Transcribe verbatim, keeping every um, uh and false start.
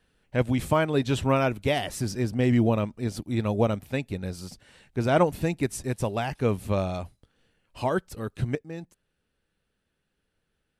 Have we finally just run out of gas? Is is maybe what I'm is you know what I'm thinking is because I don't think it's it's a lack of uh, heart or commitment.